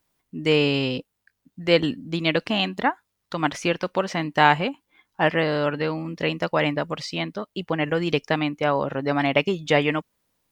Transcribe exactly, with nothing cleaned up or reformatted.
de, del dinero que entra, tomar cierto porcentaje, alrededor de un treinta cuarenta por ciento, y ponerlo directamente a ahorro, de manera que ya yo no